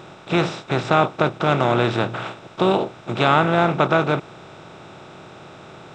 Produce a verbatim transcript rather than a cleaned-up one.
किस हिसाब तक का नॉलेज है। तो ज्ञान व्यान पता कर